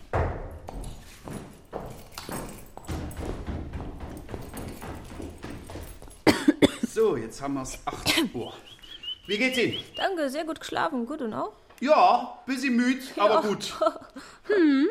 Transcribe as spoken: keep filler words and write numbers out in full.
So, jetzt haben wir es acht Uhr. Wie geht's Ihnen? Danke, sehr gut geschlafen. Gut und auch? Ja, bisschen müde, aber ja. Gut. Hm.